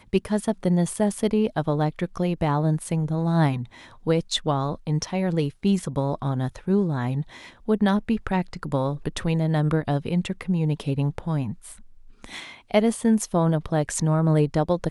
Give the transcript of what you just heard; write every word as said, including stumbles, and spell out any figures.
because of the necessity of electrically balancing the line, which, while entirely feasible on a through line, would not be practicable between a number of intercommunicating points. Edison's phonoplex normally doubled the